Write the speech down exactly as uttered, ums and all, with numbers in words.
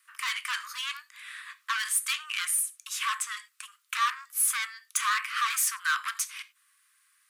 keine Kalorien. Aber das Ding ist, ich hatte den ganzen Tag Heißhunger und